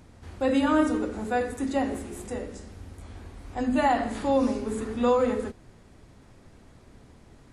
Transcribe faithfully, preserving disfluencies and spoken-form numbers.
where the idol that provokes to jealousy stood, and there before me was the glory of the